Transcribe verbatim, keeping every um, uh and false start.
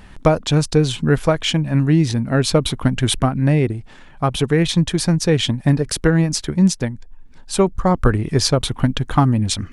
But just as reflection and reason are subsequent to spontaneity, observation to sensation, and experience to instinct, so property is subsequent to communism.